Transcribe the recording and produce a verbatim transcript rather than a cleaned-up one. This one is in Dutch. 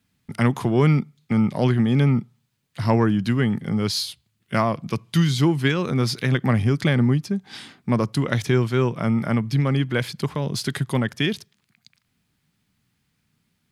En ook gewoon een algemene how are you doing? En dat is, ja, dat doet zoveel en dat is eigenlijk maar een heel kleine moeite, maar dat doet echt heel veel. En, en op die manier blijf je toch wel een stuk geconnecteerd.